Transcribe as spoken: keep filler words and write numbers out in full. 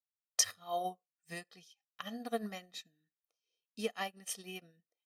trau wirklich anderen Menschen ihr eigenes Leben